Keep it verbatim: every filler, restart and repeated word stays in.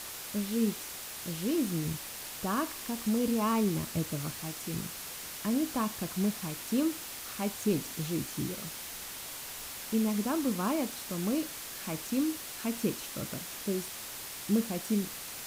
жить жизнью так, как мы реально этого хотим, а не так, как мы хотим хотеть жить ее. Иногда бывает, что мы хотим хотеть что-то, то есть мы хотим